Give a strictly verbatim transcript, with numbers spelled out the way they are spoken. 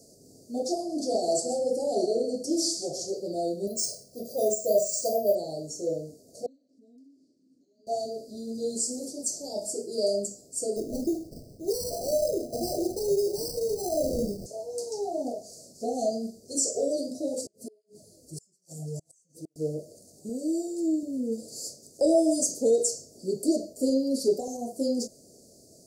My jam jars, where are they? They're in the dishwasher at the moment because they're sterilising. Then you need some little tabs at the end so that you can... Yay! I got your baby baby! Oh. Then, this all-important thing, this is how I like to Ooh. Always put your good things, your bad things,